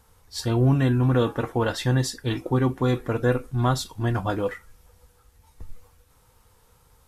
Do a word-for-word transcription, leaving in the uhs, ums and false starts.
Según el número de perforaciones, el cuero puede perder más o menos valor.